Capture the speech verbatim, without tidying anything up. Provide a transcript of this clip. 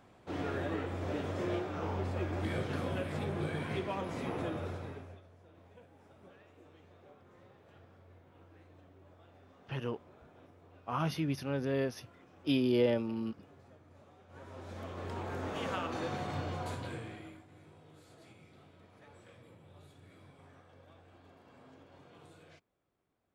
Pero... Ah, sí, Vistrones de ese. Y... Um...